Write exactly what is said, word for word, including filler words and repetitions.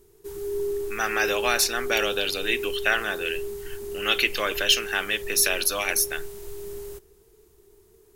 محمد آقا اصلا برادرزاده دختر نداره. اونا که طایفه‌شون همه پسرزا هستن.